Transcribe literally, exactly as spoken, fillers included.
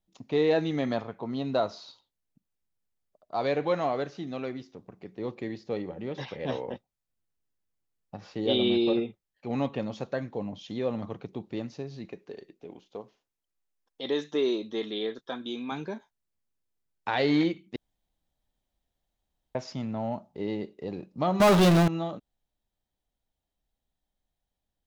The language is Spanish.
¿Qué anime me recomiendas? A ver, bueno, a ver si no lo he visto, porque te digo que he visto ahí varios, pero así a lo mejor ¿Y que uno que no sea tan conocido, a lo mejor que tú pienses y que te, te gustó. eres de, de leer también manga? Ahí casi no, eh, el, bueno, más bien no, no,